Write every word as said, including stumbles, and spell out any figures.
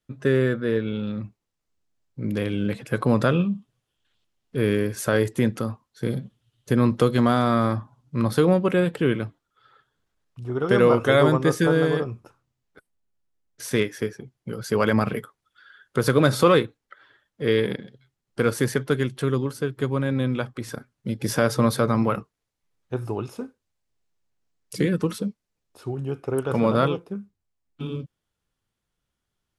del, del vegetal como tal, eh, sabe distinto, ¿sí? Tiene un toque más, no sé cómo podría describirlo, Yo creo que es pero más rico claramente cuando ese está en la de... corona. Sí, sí, sí, digo, sí, igual es más rico. Pero se come solo ahí. Eh, pero sí es cierto que el choclo dulce es el que ponen en las pizzas, y quizás eso no sea tan bueno. ¿Es dulce? Sí, es dulce, Según yo, está como relacionada la tal. cuestión.